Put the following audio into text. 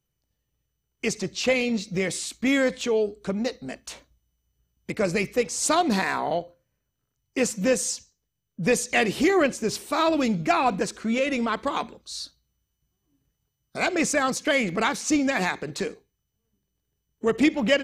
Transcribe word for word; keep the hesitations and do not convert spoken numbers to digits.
is to change their spiritual commitment, because they think somehow it's this, this adherence, this following God that's creating my problems. Now, that may sound strange, but I've seen that happen too, where people get